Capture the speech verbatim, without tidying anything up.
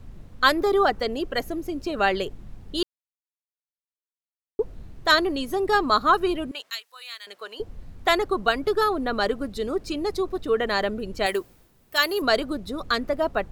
అందరూ అతన్ని ప్రశంసించేవాళ్లే. ఈ తాను నిజంగా మహావీరుణ్ణి అయిపోయాననుకొని తనకు బంటుగా ఉన్న మరుగుజ్జును చిన్నచూపు చూడనారంభించాడు. కాని మరుగుజ్జు అంతగా పట్టించుకోలేదు.